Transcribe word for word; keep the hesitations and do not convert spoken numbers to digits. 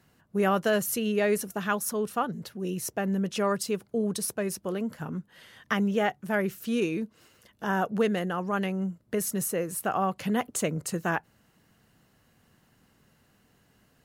We are the C E Os of the household fund. We spend the majority of all disposable income, and yet very few uh, women are running businesses that are connecting to that.